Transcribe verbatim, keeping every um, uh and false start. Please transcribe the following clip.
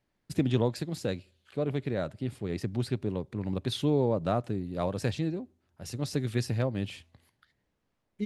Sistema de log você consegue. Que hora foi criado? Quem foi? Aí você busca pelo, pelo nome da pessoa, a data e a hora certinha, entendeu? Aí você consegue ver se realmente.